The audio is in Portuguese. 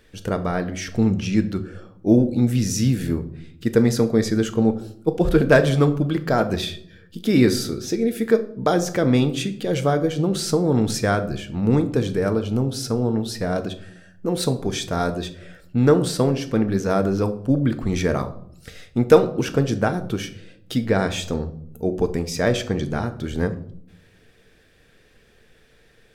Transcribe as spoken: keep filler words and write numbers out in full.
de trabalho escondido ou invisível, que também são conhecidas como oportunidades não publicadas. O que, que é isso? Significa basicamente que as vagas não são anunciadas, muitas delas não são anunciadas, não são postadas, não são disponibilizadas ao público em geral. Então, os candidatos que gastam, ou potenciais candidatos, né,